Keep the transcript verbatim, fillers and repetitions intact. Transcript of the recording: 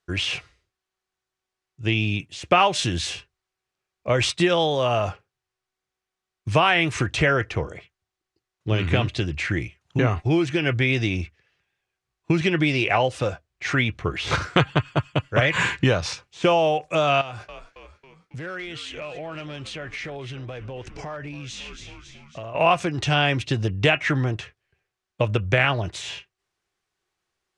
the spouses are still uh, vying for territory when mm-hmm. it comes to the tree. Who, yeah. Who's going to be the Who's going to be the alpha tree person, right? Yes. So uh, various uh, ornaments are chosen by both parties, uh, oftentimes to the detriment of the balance